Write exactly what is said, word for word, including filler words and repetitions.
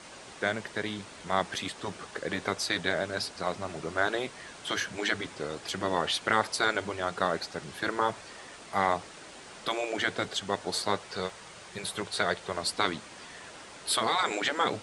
ten, který má přístup k editaci D N S záznamu domény, což může být třeba váš správce nebo nějaká externí firma, a tomu můžete třeba poslat instrukce, ať to nastaví. Co ale můžeme